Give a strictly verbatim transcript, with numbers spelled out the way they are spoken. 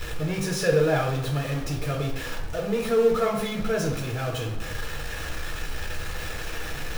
Anita said aloud into my empty cubby, uh, Miko will come for you presently, Haljan.